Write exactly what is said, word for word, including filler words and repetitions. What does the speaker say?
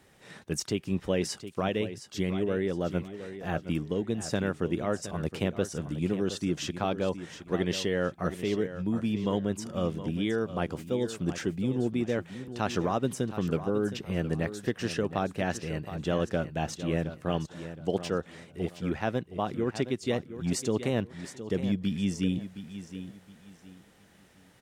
that's taking place Friday, January eleventh at the Logan Center for the Arts on the campus of the University of Chicago. We're going to share our favorite movie moments of the year. Michael Phillips from the Tribune will be there, Tasha Robinson from The Verge and the Next Picture Show podcast, and Angelica Bastien from Vulture. If you haven't bought your tickets yet, you still can. W B E Z